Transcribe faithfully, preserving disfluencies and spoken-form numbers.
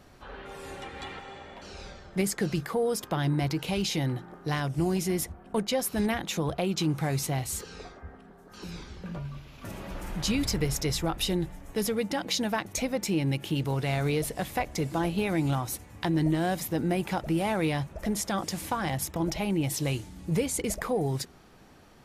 This could be caused by medication, loud noises, or just the natural aging process. Due to this disruption, there's a reduction of activity in the keyboard areas affected by hearing loss, and the nerves that make up the area can start to fire spontaneously. This is called